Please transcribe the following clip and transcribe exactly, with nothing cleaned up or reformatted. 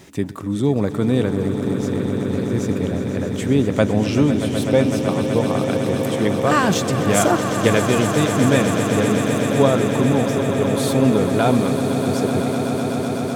Ted Clouseau, on la connaît, la vérité. C'est, la vérité, c'est qu'elle a, elle a tué. Il n'y a pas d'enjeu de suspense par rapport à qu'elle a tué ou pas. Ah, je dis il y a, ça. Il y a la vérité humaine. Il y a le pourquoi, le comment. C'est-à-dire on sonde l'âme de cette